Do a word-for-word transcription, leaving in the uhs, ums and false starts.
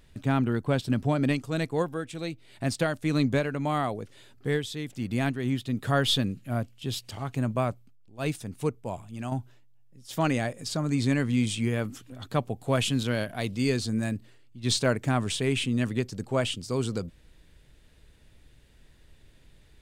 com to request an appointment in clinic or virtually and start feeling better tomorrow with Bears safety DeAndre Houston Carson uh, just talking about life and football. You know, it's funny. I, some of these interviews, you have a couple questions or ideas, and then you just start a conversation. You never get to the questions. Those are the